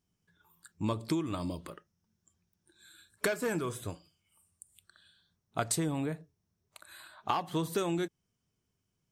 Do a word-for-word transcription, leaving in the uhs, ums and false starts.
मकतूल नामा पर। कैसे हैं दोस्तों? अच्छे होंगे। आप सोचते होंगे